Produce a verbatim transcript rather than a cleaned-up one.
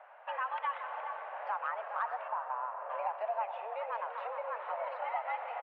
나보다 좀 많이 빠졌다가 내가 들어갈 준비만 하고 준비만 하고 있습니다.